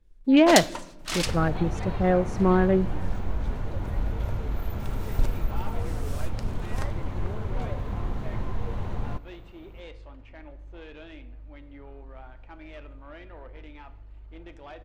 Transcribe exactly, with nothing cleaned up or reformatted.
Yes, replied Mister Hale, smiling. V T S on channel thirteen when you're uh, coming out of the marina or heading up into Gladstone.